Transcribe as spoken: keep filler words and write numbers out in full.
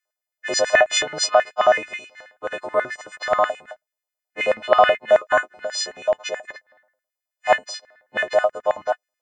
His affections like ivy were the growth of time. They implied no aptness in the object. Hence, no doubt the bombastic